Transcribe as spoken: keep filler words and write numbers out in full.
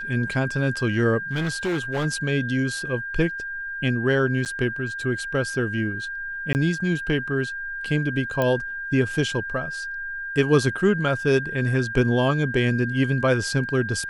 in continental Europe, ministers once made use of picked and rare newspapers to express their views, and these newspapers came to be called the official press. It was a crude method and has been long abandoned even by the simpler dispatch